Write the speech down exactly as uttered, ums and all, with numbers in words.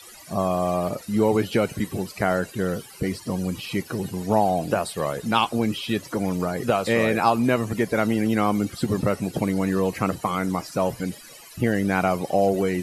uh, you always judge people's character based on when shit goes wrong. That's right. Not when shit's going right. That's and right. And I'll never forget that. I mean, you know, I'm a super impressionable twenty-one-year-old trying to find myself, and hearing that, I've always